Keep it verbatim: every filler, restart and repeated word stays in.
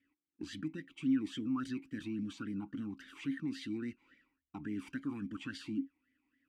Zbytek činili soumaři, kteří museli napnout všechny síly, aby v takovém počasí